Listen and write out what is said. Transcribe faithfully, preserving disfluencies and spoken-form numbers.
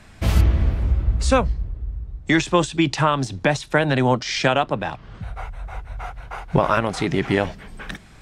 So, you're supposed to be Tom's best friend that he won't shut up about. Well, I don't see the appeal.